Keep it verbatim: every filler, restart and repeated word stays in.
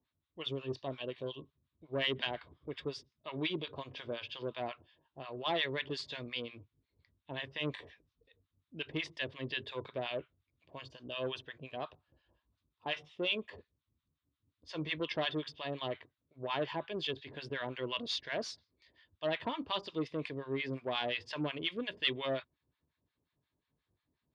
was released by Medical way back, which was a wee bit controversial about uh, why a register mean. And I think the piece definitely did talk about points that Noah was bringing up. I think some people try to explain like why it happens just because they're under a lot of stress, but I can't possibly think of a reason why someone, even if they were